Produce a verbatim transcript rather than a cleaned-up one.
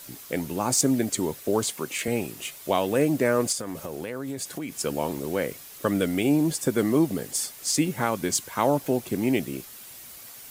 and blossomed into a force for change, while laying down some hilarious tweets along the way. From the memes to the movements, see how this powerful community